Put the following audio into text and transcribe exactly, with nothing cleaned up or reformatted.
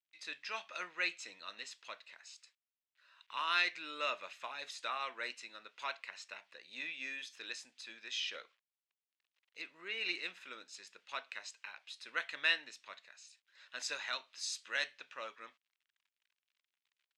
to drop a rating on this podcast. I'd love a five-star rating on the podcast app that you use to listen to this show. It really influences the podcast apps to recommend this podcast, and so help to spread the program.